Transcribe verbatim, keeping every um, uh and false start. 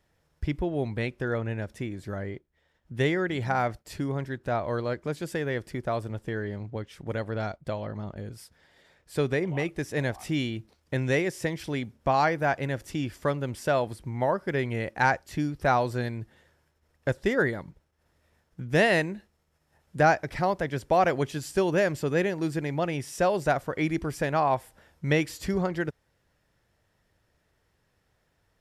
people will make their own N F Ts, right? They already have two hundred thousand, or like, let's just say they have two thousand Ethereum, which whatever that dollar amount is. So they make this N F T and they essentially buy that N F T from themselves, marketing it at two thousand Ethereum. Then that account that just bought it, which is still them, so they didn't lose any money, sells that for eighty percent off, makes two hundred